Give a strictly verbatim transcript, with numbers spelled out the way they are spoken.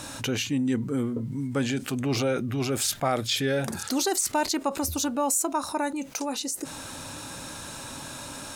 wcześniej nie, będzie to duże, duże wsparcie. Duże wsparcie po prostu, żeby osoba chora nie czuła się z tym